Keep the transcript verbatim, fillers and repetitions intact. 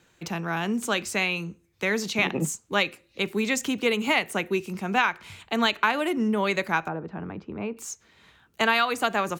ten runs, like saying there's a chance. Mm-hmm. Like if we just keep getting hits, like we can come back. And like I would annoy the crap out of a ton of my teammates. And I always thought that was a